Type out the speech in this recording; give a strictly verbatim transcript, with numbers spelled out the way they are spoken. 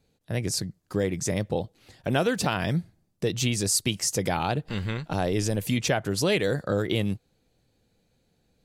I think it's a great example. Another time that Jesus speaks to God mm-hmm. uh, is in a few chapters later, or in